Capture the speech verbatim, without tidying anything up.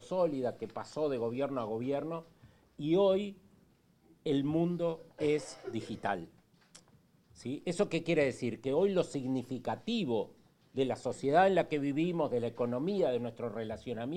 sólida que pasó de gobierno a gobierno, y hoy el mundo es digital. ¿Sí? ¿Eso qué quiere decir? Que hoy lo significativo de la sociedad en la que vivimos, de la economía, de nuestro relacionamiento,